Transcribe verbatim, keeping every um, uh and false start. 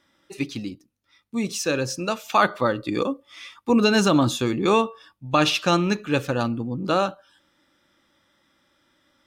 milletvekiliydim. Bu ikisi arasında fark var diyor. Bunu da ne zaman söylüyor? Başkanlık referandumunda